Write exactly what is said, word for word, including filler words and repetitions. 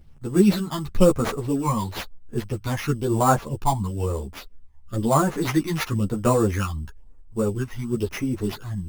The reason and purpose of the worlds is that there should be life upon the worlds, and life is the instrument of Dorozhand, wherewith he would achieve his end.